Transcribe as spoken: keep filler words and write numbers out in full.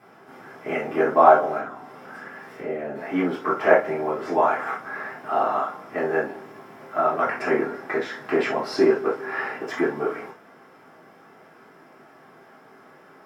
and get a Bible now. And he was protecting with his life. Uh, and then, uh, I'm not going to tell you in case, in case you want to see it, but it's a good movie.